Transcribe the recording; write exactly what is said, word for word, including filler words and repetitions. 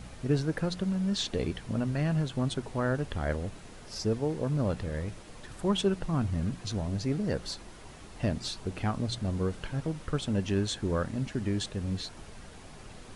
It is the custom in this state, when a man has once acquired a title, civil or military, to force it upon him as long as he lives. Hence the countless number of titled personages who are introduced in these